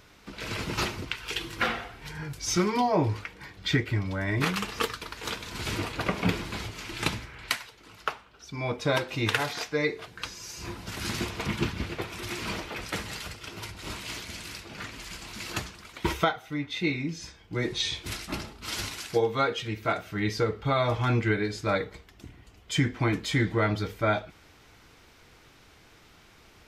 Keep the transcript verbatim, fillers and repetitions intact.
Some more chicken wings. Some more turkey hash sticks. Fat-free cheese, which, well, virtually fat-free, so per hundred it's like two point two grams of fat.